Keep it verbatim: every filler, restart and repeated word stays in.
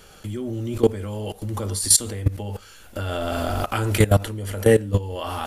figlio unico, però comunque allo stesso tempo eh, anche l'altro mio fratello ha